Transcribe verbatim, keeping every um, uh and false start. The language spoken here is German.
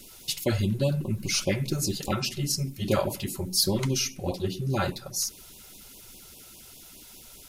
nicht verhindern und beschränkte sich anschließend wieder auf die Funktion des sportlichen Leiters.